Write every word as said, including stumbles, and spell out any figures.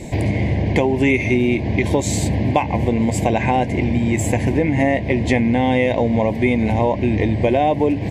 توضيحي يخص بعض المصطلحات اللي يستخدمها الجناية أو مربين البلابل